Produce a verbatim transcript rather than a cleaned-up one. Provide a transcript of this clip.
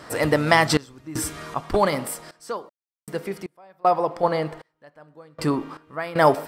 and the matches with these opponents. So the fifty-five level opponent that I'm going to right now